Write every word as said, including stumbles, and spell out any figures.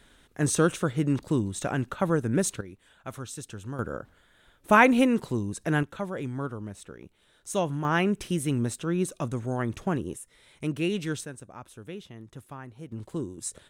and search for hidden clues to uncover the mystery of her sister's murder. Find hidden clues and uncover a murder mystery. Solve mind-teasing mysteries of the Roaring Twenties. Engage your sense of observation to find hidden clues.